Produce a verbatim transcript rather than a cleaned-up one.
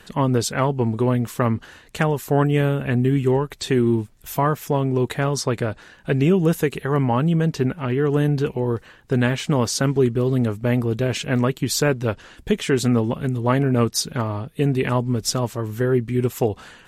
on this album, going from California and New York to far-flung locales like a, a Neolithic-era monument in Ireland or the National Assembly building of Bangladesh. And like you said, the pictures in the in the liner notes uh, in the album itself are very beautiful.